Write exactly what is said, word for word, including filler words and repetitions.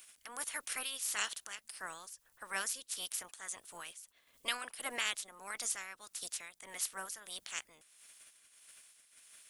and with her pretty, soft black curls, her rosy cheeks and pleasant voice, no one could imagine a more desirable teacher than Miss Rosalie Patton.